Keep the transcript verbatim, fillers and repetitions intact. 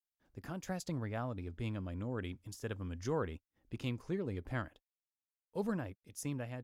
the contrasting reality of being a minority instead of a majority became clearly apparent. Overnight, it seemed I had